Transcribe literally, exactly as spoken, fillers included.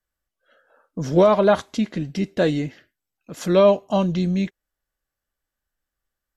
Voir l'article détaillé: Flore endémique.